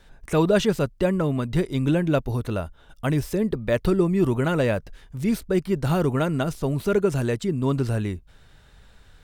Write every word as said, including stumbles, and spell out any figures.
चौदाशे सत्त्याण्णऊ मध्ये इंग्लंडला पोहोचला आणि सेंट बॅथोलोम्यू रुग्णालयात वीस पैकी दहा रुग्णांना संसर्ग झाल्याची नोंद झाली.